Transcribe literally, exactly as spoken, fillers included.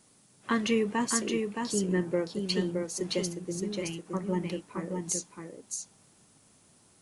Andrew Bassu, Andrew Bassu, key member of the team, suggested the new name Orlando Pirates.